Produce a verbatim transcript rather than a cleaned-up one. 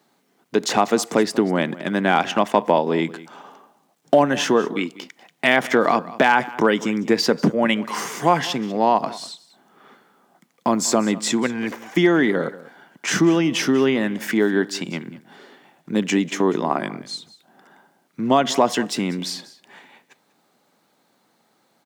the toughest place to win in the National Football League on a short week after a back-breaking, disappointing, crushing loss on Sunday to an inferior, truly, truly an inferior team in the Detroit Lions. Much lesser teams